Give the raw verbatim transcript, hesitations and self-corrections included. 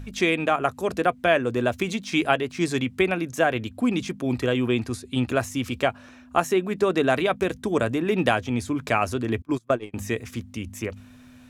vicenda, la Corte d'Appello della F I G C ha deciso di penalizzare di quindici punti la Juventus in classifica, a seguito della riapertura delle indagini sul caso delle plusvalenze fittizie.